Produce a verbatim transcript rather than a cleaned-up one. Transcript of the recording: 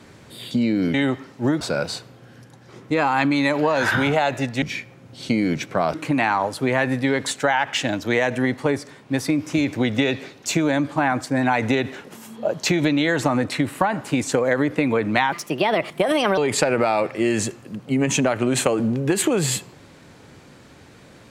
huge process. Yeah, I mean, it was. We had to do huge process. Canals. We had to do extractions. We had to replace missing teeth. We did two implants, and then I did uh, two veneers on the two front teeth, so everything would match together. The other thing I'm really excited about is, you mentioned Doctor Loosfeld. This was